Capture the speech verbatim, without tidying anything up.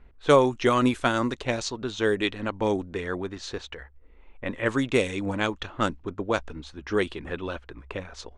So Johnny found the castle deserted and abode there with his sister, and every day went out to hunt with the weapons the Draken had left in the castle.